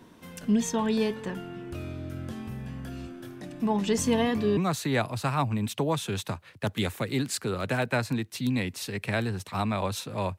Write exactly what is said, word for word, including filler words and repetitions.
Miss Henriette. Bon, j'essaierai de... Hun ser, og så har hun en storesøster, der bliver forelsket, og der, der er sådan lidt teenage-kærlighedsdrama også, og